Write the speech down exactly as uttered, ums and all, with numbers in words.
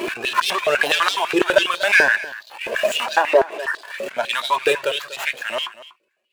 Con el que ya hablamos, ¿qué tal, Martana? Imagino contento y satisfecha, ¿no?